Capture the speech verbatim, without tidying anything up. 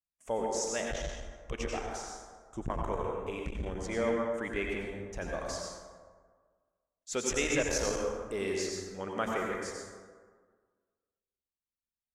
forward slash ButcherBox. Coupon code A P ten, free bacon, ten bucks. So today's episode is one of my favorites.